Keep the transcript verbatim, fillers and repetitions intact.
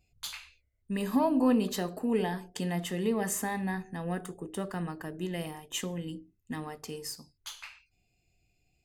Mihogo ni chakula kinacholiwa sana na watu kutoka makabila ya Acholi na Wateso.